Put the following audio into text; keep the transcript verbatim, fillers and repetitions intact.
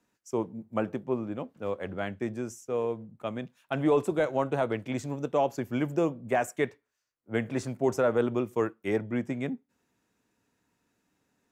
So multiple, you know, uh, advantages uh, come in. And we also get, want to have ventilation from the top. So if you lift the gasket, ventilation ports are available for air breathing in.